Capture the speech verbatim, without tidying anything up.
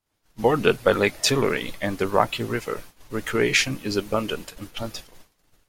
Bordered by Lake Tillery and the Rocky River, recreation is abundant and plentiful.